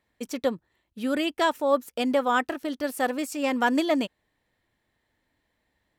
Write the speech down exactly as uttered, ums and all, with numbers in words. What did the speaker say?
ച്ചിട്ടും Eureka Forbes എൻറെ water filter service ചെയ്യാൻ വന്നില്ലന്നേ.